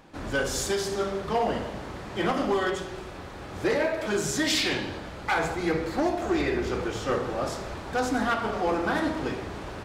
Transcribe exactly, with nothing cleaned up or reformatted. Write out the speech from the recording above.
the system going. In other words, their position as the appropriators of the surplus doesn't happen automatically.